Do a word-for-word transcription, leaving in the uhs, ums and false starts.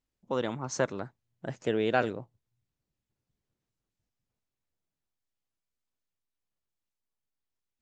Podríamos hacerla. Escribir algo.